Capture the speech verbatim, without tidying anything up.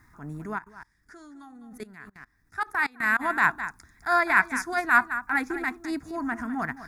กว่านี้ด้วยคืองงจริงอ่ะเข้าใจนะว่าแบบเอออยากจะช่วยรับอะไรที่แม็กกี้พูดมาทั้งหมดอ่ะ